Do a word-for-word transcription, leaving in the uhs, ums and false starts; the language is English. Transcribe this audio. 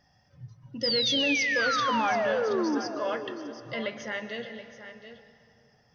The regiment's first commander was the Scot Alexander.